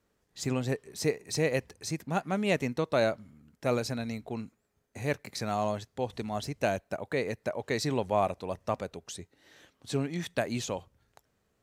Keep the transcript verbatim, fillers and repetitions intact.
silloin se, se, se että sit mä, mä mietin tota ja tällaisena niin kuin herkkiksenä aloin sit pohtimaan sitä, että okei, että okei, silloin vaara tulla tapetuksi, mutta se on yhtä iso